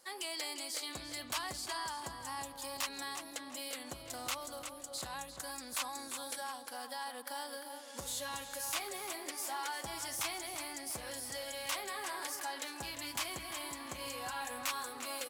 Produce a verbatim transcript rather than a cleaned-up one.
Geleni şimdi başla. Her kelimen bir nokta olur. Şarkın sonsuza kadar kalır. Bu şarkı senin, sadece senin. Sözleri en az kalbim gibi derin. Bir armağan, bir